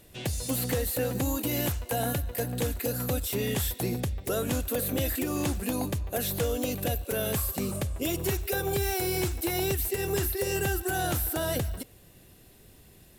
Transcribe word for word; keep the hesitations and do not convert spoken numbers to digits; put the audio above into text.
Пускай все будет так, как только хочешь ты. Ловлю твой смех, люблю, а что не так, прости. Иди ко мне, иди, все мысли разбросай.